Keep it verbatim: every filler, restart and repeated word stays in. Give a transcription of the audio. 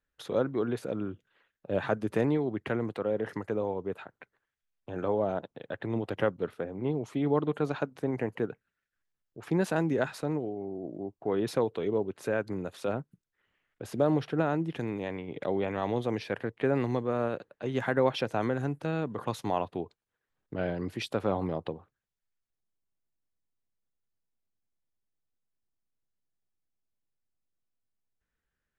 سؤال بيقول لي اسأل آه، حد تاني وبيتكلم بطريقة رخمة كده وهو بيضحك، يعني اللي هو أكنه متكبر، فاهمني؟ وفي برضه كذا حد تاني كان كده. وفي ناس عندي أحسن و... وكويسة وطيبة وبتساعد من نفسها. بس بقى المشكلة عندي كان يعني، أو يعني مع معظم الشركات كده، إن هما بقى أي حاجة وحشة تعملها أنت بخصم على طول. ما يعني مفيش تفاهم يعتبر.